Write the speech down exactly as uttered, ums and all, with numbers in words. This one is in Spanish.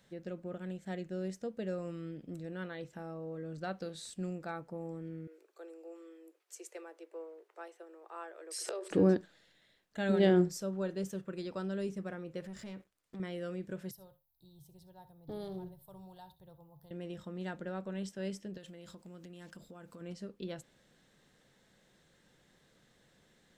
y otro por organizar y todo esto, pero mm, yo no he analizado los datos nunca con, con ningún sistema tipo Python o R o lo que sea. Software. Claro, con Ya. ningún software de estos, porque yo cuando lo hice para mi T F G me ayudó mi profesor y sí que es verdad que me dio un par Mm. de fórmulas, pero como que él me dijo, mira, prueba con esto, esto, entonces me dijo cómo tenía que jugar con eso y ya está.